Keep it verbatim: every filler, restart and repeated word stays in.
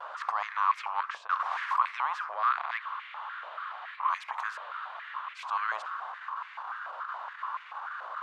It's great now to watch still. But the reason why, like, right, is because stories